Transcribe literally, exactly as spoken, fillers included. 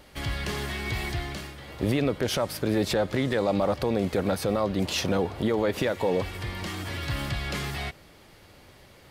Vină pe șaptesprezece aprilie la Maratonul Internațional din Chișinău. Eu voi fi acolo.